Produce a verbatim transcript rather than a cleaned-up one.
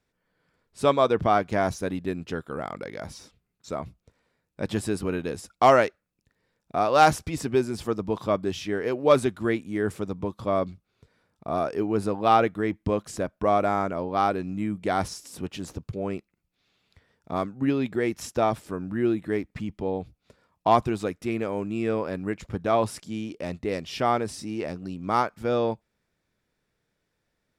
some other podcast that he didn't jerk around, I guess. So that just is what it is. All right. Uh, last piece of business for the book club this year. It was a great year for the book club. Uh, it was a lot of great books that brought on a lot of new guests, which is the point. Um, really great stuff from really great people. Authors like Dana O'Neill and Rich Podolsky and Dan Shaughnessy and Lee Montville.